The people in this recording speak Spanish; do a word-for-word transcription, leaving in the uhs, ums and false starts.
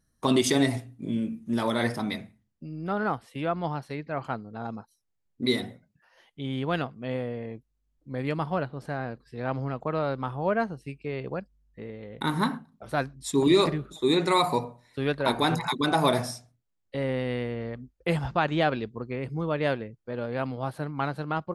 Condiciones mm, laborales también. No, no, no, sí vamos a seguir trabajando, nada más. Bien. Y bueno, me, me dio más horas, o sea, llegamos a un acuerdo de más horas, así que bueno, eh, Ajá. o sea, Subió, distribu- subió el trabajo. subió el ¿A trabajo, cuántas, sí. a cuántas horas? Eh, es más variable, porque es muy variable, pero digamos, va a ser, van a ser más